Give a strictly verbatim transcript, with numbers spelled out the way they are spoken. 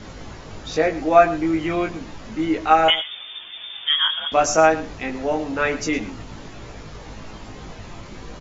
Shen Guan, Liu Yun, B R Basan, and Wong Nai Chin.